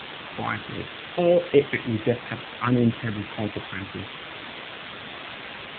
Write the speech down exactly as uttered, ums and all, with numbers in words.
biases, or if it will just have unintended consequences.